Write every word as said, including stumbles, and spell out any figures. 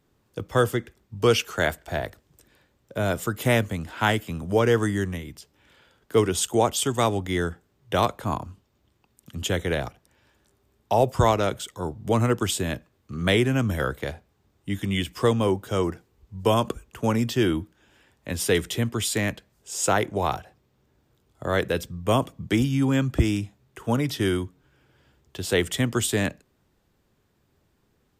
The perfect bushcraft pack uh, for camping, hiking, whatever your needs. Go to squatch survival gear dot com and check it out. All products are one hundred percent made in America. You can use promo code B U M P twenty-two and save ten percent site-wide. All right, that's BUMP, B U M P twenty-two to save ten percent